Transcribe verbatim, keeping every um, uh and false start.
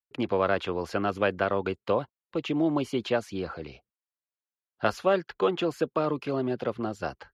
не поворачивался назвать дорогой то, почему мы сейчас ехали. Асфальт кончился пару километров назад.